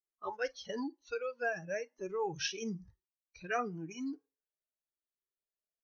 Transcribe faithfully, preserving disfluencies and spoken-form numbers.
Han var kjent for å være et råskinn, krangling